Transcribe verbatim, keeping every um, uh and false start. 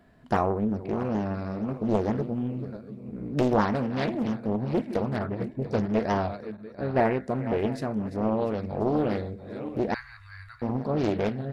tàu, nhưng mà kiểu là nó cũng vừa lắm, nó cũng đi hoài nó cũng ngán nè, tôi không biết chỗ nào để cuối tuần đi à nó ra cái tắm biển xong rồi vô rồi ngủ rồi đi ăn, tôi không có gì để nó